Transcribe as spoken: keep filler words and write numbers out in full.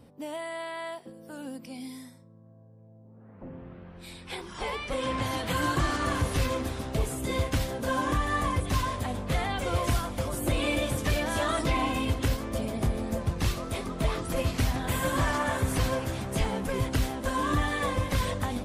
never again. And they never listen, listen to the words. I never walk on city screams your name again. And that's because I say terrible.